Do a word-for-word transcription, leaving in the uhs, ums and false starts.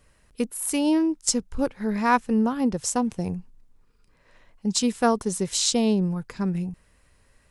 It seemed to put her half in mind of something, and she felt as if shame were coming.